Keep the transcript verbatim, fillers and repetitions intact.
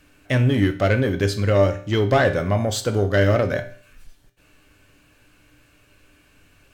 ännu djupare nu, det som rör Joe Biden. Man måste våga göra det.